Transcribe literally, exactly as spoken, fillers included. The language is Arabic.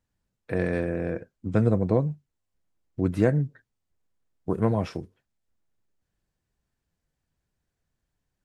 آه بن رمضان وديانج وامام عاشور.